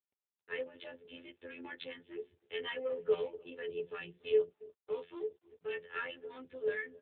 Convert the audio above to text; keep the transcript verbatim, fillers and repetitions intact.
I will just give it three more chances, and I will go even if I feel awful, but I want to learn